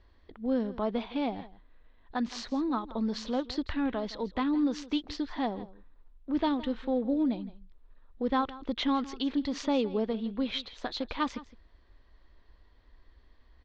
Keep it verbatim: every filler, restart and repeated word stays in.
it were, by the hair, and swung up on the slopes of paradise or down the steeps of hell, without a forewarning, without the chance even to say whether he wished such a cataclysm.